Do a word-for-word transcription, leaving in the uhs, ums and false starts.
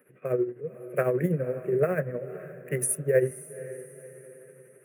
al fraŭlino de Lanjo de siaj